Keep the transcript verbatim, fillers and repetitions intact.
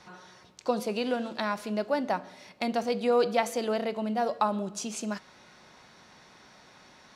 conseguirlo en, a fin de cuentas. Entonces yo ya se lo he recomendado a muchísimas